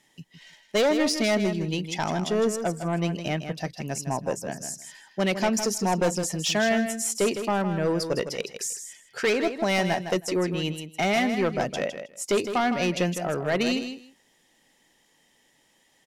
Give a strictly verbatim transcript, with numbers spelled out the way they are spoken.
They understand the unique challenges of running and protecting a small business. When it comes to small business insurance, State Farm knows what it takes. Create a plan that fits your needs and your budget. State Farm agents are ready